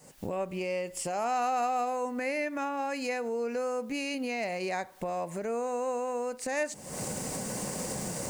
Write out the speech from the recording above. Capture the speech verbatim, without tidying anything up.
Obiecał mi moje ulubienie, jak powrócę.